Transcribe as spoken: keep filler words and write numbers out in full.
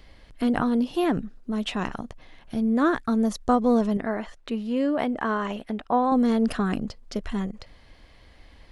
And on him, my child, and not on this bubble of an earth, do you and I and all mankind depend.